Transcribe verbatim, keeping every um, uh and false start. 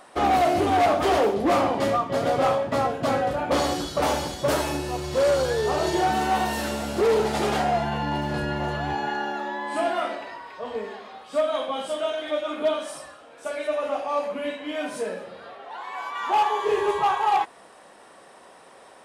Great music.